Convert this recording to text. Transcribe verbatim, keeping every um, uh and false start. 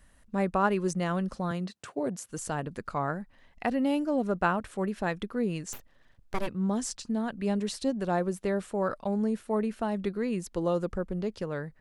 My body was now inclined towards the side of the car at an angle of about forty-five degrees, but it must not be understood that I was therefore only forty-five degrees below the perpendicular.